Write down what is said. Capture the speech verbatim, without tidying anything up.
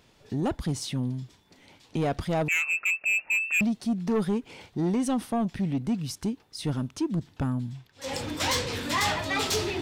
la pression. Et après avoir le liquide doré, les enfants ont pu le déguster sur un petit bout de pain.